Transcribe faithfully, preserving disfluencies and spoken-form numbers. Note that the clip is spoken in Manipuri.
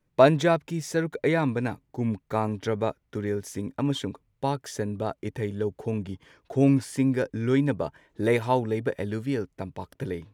ꯄꯟꯖꯥꯕꯀꯤ ꯁꯔꯨꯛ ꯑꯌꯥꯝꯕꯅ ꯀꯨꯝ ꯀꯥꯡꯗ꯭ꯔꯕ ꯇꯨꯔꯦꯜꯁꯤꯡ ꯑꯃꯁꯨꯡ ꯄꯥꯛ ꯁꯟꯕ ꯏꯊꯩ ꯂꯧꯈꯣꯡꯒꯤ ꯈꯣꯡꯁꯤꯡꯒ ꯂꯣꯏꯅꯕ ꯂꯩꯍꯥꯎ ꯂꯩꯕ ꯑꯦꯜꯂꯨꯚꯤꯌꯦꯜ ꯇꯝꯄꯥꯛꯇ ꯂꯩ꯫